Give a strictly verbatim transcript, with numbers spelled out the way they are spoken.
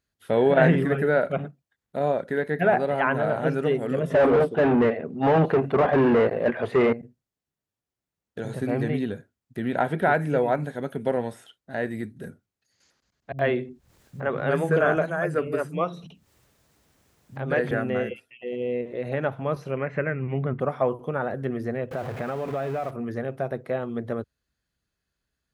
فهو يعني كده ايوه ايوه كده. فاهم. اه كده كده لا كحضارة هن... يعني انا هنروح قصدي اللي مثلا الأقصر وأسوان. ممكن ممكن تروح ال- الحسين. انت الحسين فاهمني. جميلة. جميل على فكرة، عادي لو الحسين. عندك أماكن بره مصر عادي جدا. ايوه. انا انا بس ممكن اقول أنا لك أنا عايز اماكن هنا في أتبسط. مصر. ماشي يا عم اماكن عادي. آه، هنا في مصر مثلا ممكن تروحها وتكون على قد الميزانيه بتاعتك. يعني انا برضو عايز اعرف الميزانيه بتاعتك كام انت.